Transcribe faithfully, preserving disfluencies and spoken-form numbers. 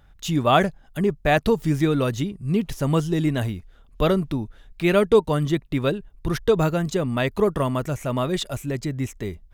ची वाढ आणि पॅथोफिजियोलॉजी नीट समजलेली नाही, परंतु केराटोकॉन्जेक्टिव्हल पृष्ठभागांच्या मायक्रोट्रॉमाचा समावेश असल्याचे दिसते.